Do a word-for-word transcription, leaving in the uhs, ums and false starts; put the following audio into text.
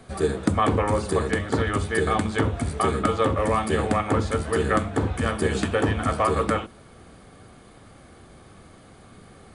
Marlboro's fucking seriously harms you and others around you. One was says welcome. Bienvenue citadine à part hôtel.